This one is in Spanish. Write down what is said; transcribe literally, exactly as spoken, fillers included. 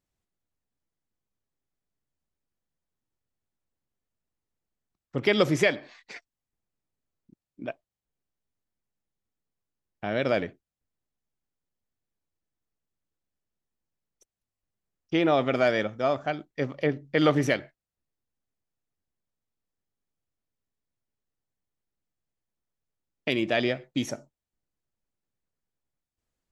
Porque es lo oficial. Da- A ver, dale. Sí, no, es verdadero. Te voy a bajar- Es, es- es lo oficial. En Italia, Pisa.